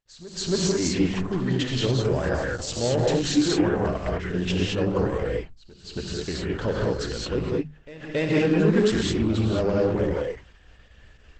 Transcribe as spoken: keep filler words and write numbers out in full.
Smith Smith Aviation quickly reached his own flyer, a small two-seater ornithopter named Gray. Smith's favorite color was lately, and in a minute or two he was well away.